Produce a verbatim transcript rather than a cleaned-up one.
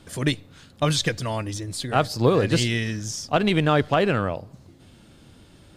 footy. I've just kept an eye on his Instagram. Absolutely. Just, he is... I didn't even know he played N R L.